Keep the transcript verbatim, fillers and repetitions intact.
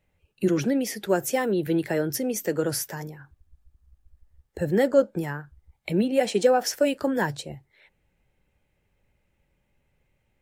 i różnymi sytuacjami wynikającymi z tego rozstania. Pewnego dnia Emilia siedziała w swojej komnacie.